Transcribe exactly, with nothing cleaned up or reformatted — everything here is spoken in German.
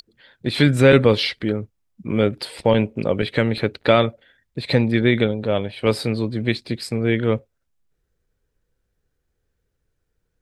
Ich will selber spielen mit Freunden, aber ich kann mich halt gar, ich kenne die Regeln gar nicht. Was sind so die wichtigsten Regeln?